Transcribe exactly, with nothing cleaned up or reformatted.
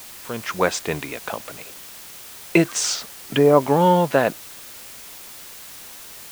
French West India Company. It's the Grand that